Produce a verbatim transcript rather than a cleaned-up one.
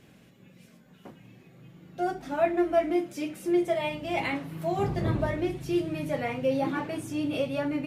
तो third number में chicks में चलाएंगे एंड फोर्थ नंबर में चीन में चलाएंगे। यहाँ पे चीन एरिया में भी